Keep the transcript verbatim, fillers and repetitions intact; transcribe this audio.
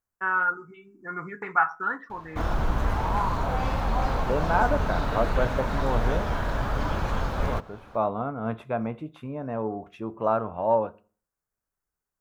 Ah, no Rio, no Rio tem bastante rodeio. Não tem nada, cara. Roda parece que morrer. Pô, tô te falando, antigamente tinha, né? O tio Claro Hall aqui.